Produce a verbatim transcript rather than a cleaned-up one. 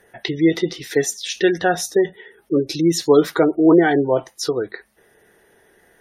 aktivierte die Feststelltaste und ließ Wolfgang ohne ein Wort zurück.